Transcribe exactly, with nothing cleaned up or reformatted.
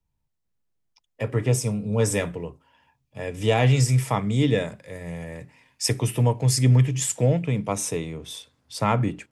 É porque, assim, um, um exemplo, é, viagens em família, é, você costuma conseguir muito desconto em passeios, sabe?